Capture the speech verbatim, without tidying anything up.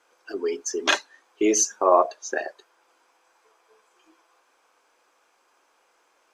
awaits him, his heart sad.